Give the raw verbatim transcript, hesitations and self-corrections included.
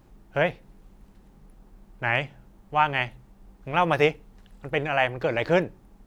เฮ้ยไหนว่าไงมึงเล่ามาสิมันเป็นอะไรมันเกิดอะไรขึ้น